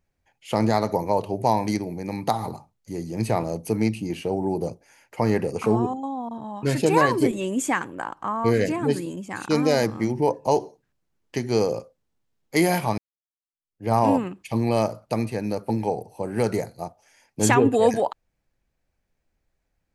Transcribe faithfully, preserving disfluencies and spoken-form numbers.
商家的广告投放力度没那么大了，也影响了自媒体收入的创业者的收入。哦，那是这样现在这子影响的，哦，是这对，那样子影响现在比啊，如说哦，这个 A I 行业，然后嗯，成了当前的风口和热点了。那热点香饽饽，